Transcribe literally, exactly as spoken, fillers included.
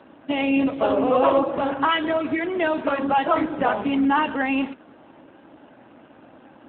Oh, I know you're no good, but you're stuck in my brain.